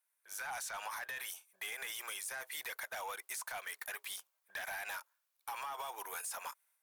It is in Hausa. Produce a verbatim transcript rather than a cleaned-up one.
za a samu hadari da yanayi mai zafi da kadawar iska mai ƙarfi da rana, amma babu ruwan sama.